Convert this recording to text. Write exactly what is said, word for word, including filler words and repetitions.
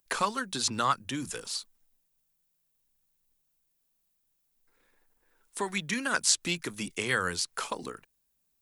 Color does not do this. For we do not speak of the air as colored,